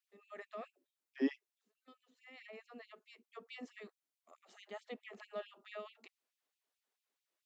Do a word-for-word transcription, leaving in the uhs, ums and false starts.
¿El moretón? Sí. No, no sé, ahí es donde yo pi yo pienso, o sea, ya estoy pensando en lo peor que